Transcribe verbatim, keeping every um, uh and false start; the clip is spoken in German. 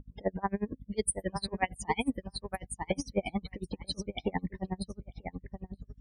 Wann wird es soweit sein, dass wir endgültig zurückkehren können, zurückkehren können.